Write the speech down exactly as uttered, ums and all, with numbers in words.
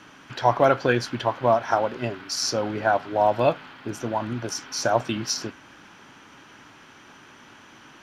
we talk about a place, we talk about how it ends. So we have lava is the one that's southeast.